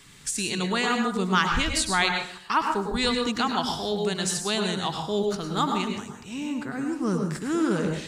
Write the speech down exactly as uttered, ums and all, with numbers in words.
See, in the way I'm moving my hips, right, I for real think I'm a whole Venezuelan, a whole Colombian. I'm like, damn, girl, you look good.